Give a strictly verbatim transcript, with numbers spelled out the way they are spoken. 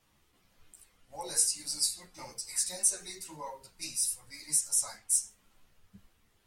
Wallace uses footnotes extensively throughout the piece for various asides.